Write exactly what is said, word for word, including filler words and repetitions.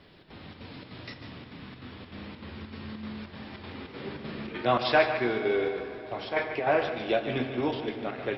Dans chaque, euh, dans chaque cage, il y a une tour dans laquelle